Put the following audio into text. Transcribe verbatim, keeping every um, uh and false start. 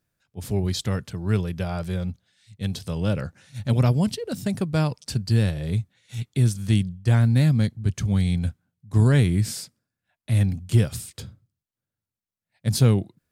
before we start to really dive in into the letter. And what I want you to think about today is the dynamic between grace and gift. And so